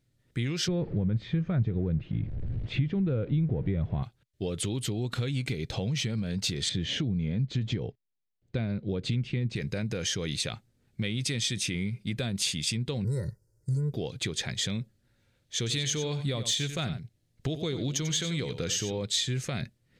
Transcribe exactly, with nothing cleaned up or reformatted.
比如说我们吃饭这个问题，其中的因果变化，我足足可以给同学们解释数年之久。但我今天简单的说一下，每一件事情一旦起心动念，因果就产生。首先说要吃饭，不会无中生有的说吃饭，